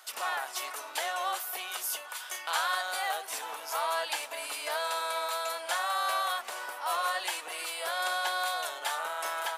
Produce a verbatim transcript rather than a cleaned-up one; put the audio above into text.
Parte do meu ofício, adeus, ó Libriana, ó Libriana.